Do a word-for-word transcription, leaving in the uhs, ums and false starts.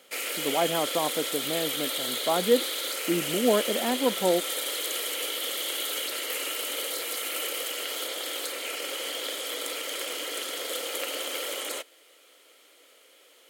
to the White House Office of Management and Budget. Read more at AgriPulse.